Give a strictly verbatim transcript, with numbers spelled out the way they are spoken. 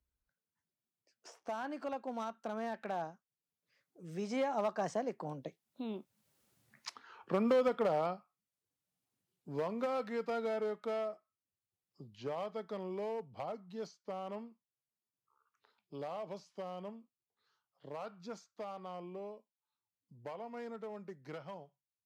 స్థానికులకు మాత్రమే అక్కడ విజయ అవకాశాలు ఎక్కువ ఉంటాయి. రెండోది అక్కడ వంగా గీత గారి యొక్క జాతకంలో భాగ్యస్థానం, లాభస్థానం, రాజ్యస్థానాల్లో బలమైనటువంటి గ్రహం